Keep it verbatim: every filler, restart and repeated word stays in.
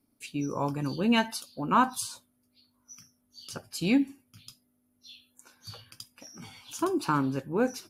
if you are going to wing it or not. It's up to you. Okay. Sometimes it works